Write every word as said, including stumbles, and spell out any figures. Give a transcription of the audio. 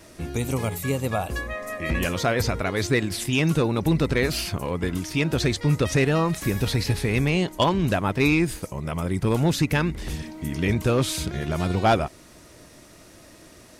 Pedro García de Val. Y ya lo sabes, a través del ciento uno punto tres o del ciento seis punto cero, ciento seis F M, Onda Madrid, Onda Madrid Todo Música y Lentos en la madrugada.